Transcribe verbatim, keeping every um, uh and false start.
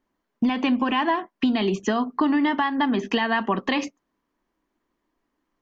La temporada finalizó con una banda mezclada por tres.